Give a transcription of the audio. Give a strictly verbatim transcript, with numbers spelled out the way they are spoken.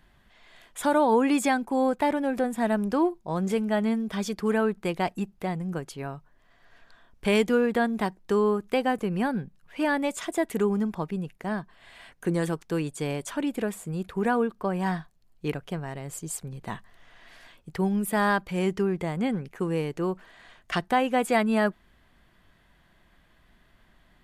서로 어울리지 않고 따로 놀던 사람도 언젠가는 다시 돌아올 때가 있다는 거지요. 배 돌던 닭도 때가 되면 회 안에 찾아 들어오는 법이니까 그 녀석도 이제 철이 들었으니 돌아올 거야, 이렇게 말할 수 있습니다. 동사 배 돌다는 그 외에도 가까이 가지 아니하고